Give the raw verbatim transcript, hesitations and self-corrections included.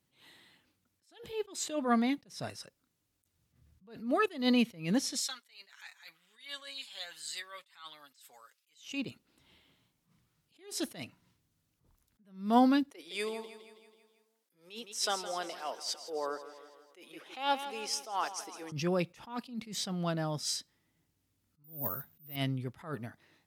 Some people still romanticize it. But more than anything, and this is something I, I really have zero tolerance for, is cheating. Here's the thing. The moment that you meet someone else, or that you have these thoughts that you enjoy talking to someone else more than your partner,